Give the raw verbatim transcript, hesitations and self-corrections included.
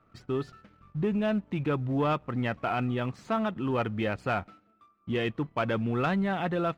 Kristus dengan tiga buah pernyataan yang sangat luar biasa, yaitu pada mulanya adalah